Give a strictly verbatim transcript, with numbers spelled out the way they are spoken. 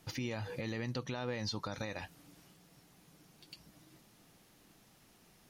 F I A, el evento clave en su carrera.